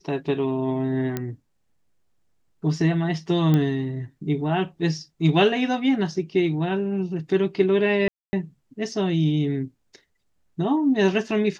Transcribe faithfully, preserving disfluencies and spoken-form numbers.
Está- pero eh, ¿cómo se llama esto? Eh, igual, es, igual le ha ido bien, así que igual espero que logre eso y no, el resto de mi